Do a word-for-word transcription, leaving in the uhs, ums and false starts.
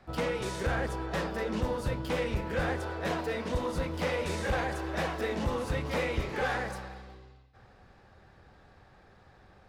Играть, этой музыке играть, этой музыке играть, этой музыке играть.